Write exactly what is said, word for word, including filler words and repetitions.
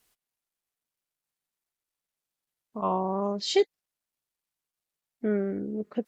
아, 시, 음, 그,